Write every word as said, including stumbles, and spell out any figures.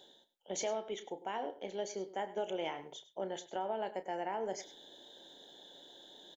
La seu episcopal és la ciutat d'Orleans, on es troba la catedral de Sant Cristòfor.